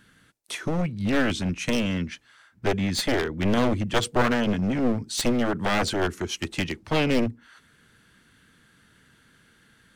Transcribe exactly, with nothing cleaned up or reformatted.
two years and change that he's here. We know he just brought in a new senior advisor for strategic planning.